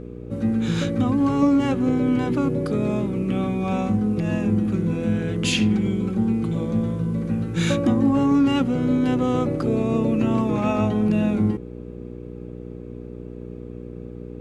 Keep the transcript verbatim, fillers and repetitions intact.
No, I'll never, never go. No, I'll never let you go. No, I'll never, never go. No, I'll never.